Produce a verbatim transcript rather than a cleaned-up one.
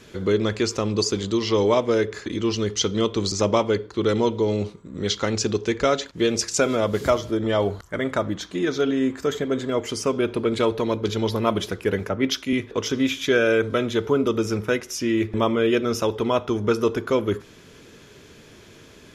Bo jednak jest tam dosyć dużo ławek i różnych przedmiotów, zabawek, które mogą mieszkańcy dotykać, więc chcemy, aby każdy miał rękawiczki. Jeżeli ktoś nie będzie miał przy sobie, to będzie automat, będzie można nabyć takie rękawiczki. Oczywiście będzie płyn do dezynfekcji. Mamy jeden z automatów bezdotykowych.